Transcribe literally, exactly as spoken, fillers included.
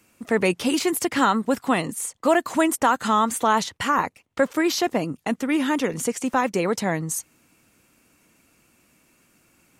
for vacations to come with Quince. Go to quince.com slash pack for free shipping and three sixty-five day returns.